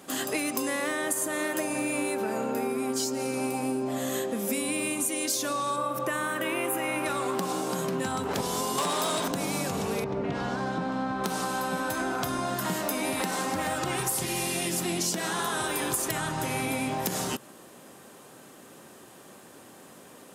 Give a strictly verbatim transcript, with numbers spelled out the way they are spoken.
піднесений величний, він зійшов та ризи його наповнили мене. І ангели всі звіщають святий.